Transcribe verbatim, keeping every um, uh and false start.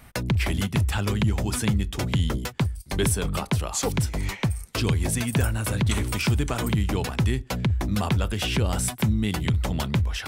کلید طلایی حسین تویی به سرقت رفت. جایزه در نظر گرفته شده برای یابنده مبلغ شصت میلیون تومان می باشد.